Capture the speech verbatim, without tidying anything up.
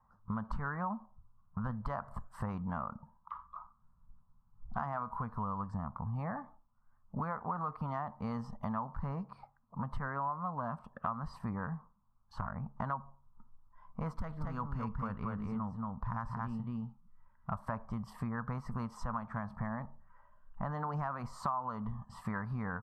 Material, the depth fade node. I have a quick little example here. What we're looking at is an opaque material on the left, on the sphere. Sorry, an op it's technically, technically opaque, opaque, but it is an opacity affected sphere. Basically, it's semi-transparent. And then we have a solid sphere here.